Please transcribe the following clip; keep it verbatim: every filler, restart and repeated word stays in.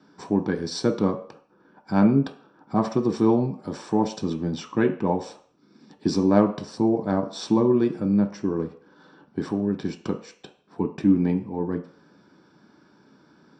Ford bit is set up, and, after the film of frost has been scraped off, is allowed to thaw out slowly and naturally before it is touched for tuning or regulation.